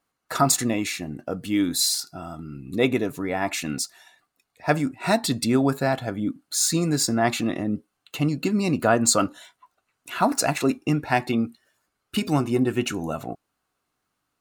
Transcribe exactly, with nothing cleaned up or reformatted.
consternation, abuse, um, negative reactions. Have you had to deal with that? Have you seen this in action? And can you give me any guidance on how it's actually impacting people on the individual level?